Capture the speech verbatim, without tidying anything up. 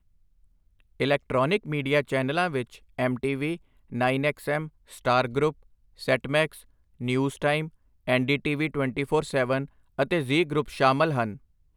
Electronic media ਚੈਨਲਾਂ ਵਿੱਚ MTV, nine X M, star group, set Max, news time, NDTV twenty four seven ਅਤੇ ਜ਼ੀ group ਸ਼ਾਮਲ ਹਨ।